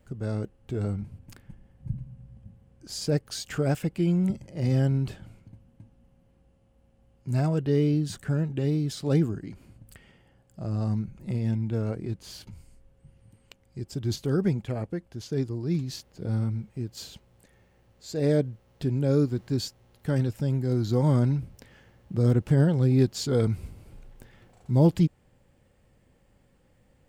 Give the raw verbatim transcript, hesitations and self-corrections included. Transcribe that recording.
about um, sex trafficking and nowadays, current day slavery. Um, and uh, it's it's a disturbing topic, to say the least. Um, it's sad to know that this kind of thing goes on, but apparently it's uh, multi